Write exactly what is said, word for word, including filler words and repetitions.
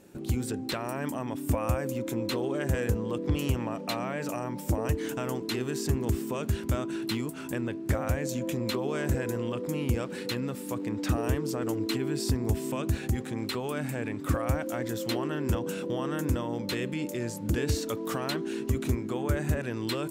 Use a dime, I'm a five. You can go ahead and look me in my eyes. I'm fine, I don't give a single fuck about you and the guys. You can go ahead and look me up in the fucking Times. I don't give a single fuck. You can go ahead and cry. I just wanna know, wanna know, baby, is this a crime? You can go ahead and look